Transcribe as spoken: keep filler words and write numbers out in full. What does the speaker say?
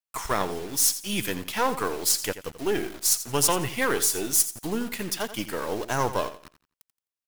Crowell's Even Cowgirls Get the Blues was on Harris's Blue Kentucky Girl album.